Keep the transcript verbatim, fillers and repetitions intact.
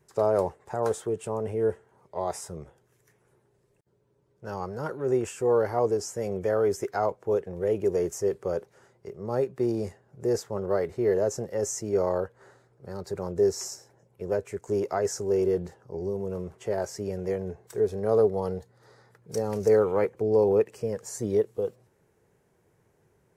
style power switch on here. Awesome. Now I'm not really sure how this thing varies the output and regulates it, but it might be this one right here. That's an S C R mounted on this electrically isolated aluminum chassis, and then there's another one down there right below it. Can't see it, but